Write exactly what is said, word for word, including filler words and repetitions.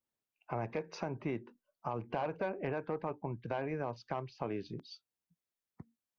En aquest sentit, el Tàrtar era tot el contrari dels Camps Elisis.